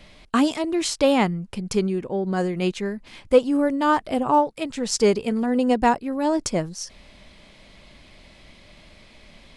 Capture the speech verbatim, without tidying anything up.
"I understand," continued Old Mother Nature, "that you are not at all interested in learning about your relatives."